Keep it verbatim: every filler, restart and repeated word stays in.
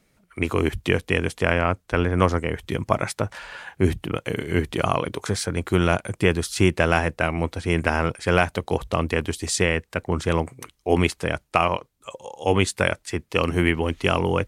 niin kuin yhtiöt tietysti ajaa tällaisen osakeyhtiön parasta yhtiö, yhtiöhallituksessa, niin kyllä tietysti siitä lähdetään, mutta siitähän se lähtökohta on tietysti se, että kun siellä on omistajat, taho, omistajat sitten on hyvinvointialueet